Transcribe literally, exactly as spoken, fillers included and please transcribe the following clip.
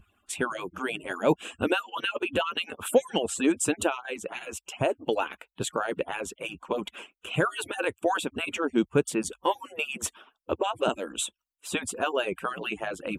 hero Green Arrow. The Metal will now be donning formal suits and ties as Ted Black, described as a, quote, charismatic force of nature who puts his own needs above others. Suits L A currently has a